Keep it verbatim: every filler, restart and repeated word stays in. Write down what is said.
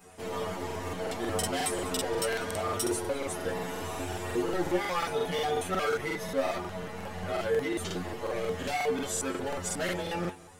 the message program uh, this Thursday. The little boy on the pan chart, he's, uh, uh, he's uh, now this, uh, what's naming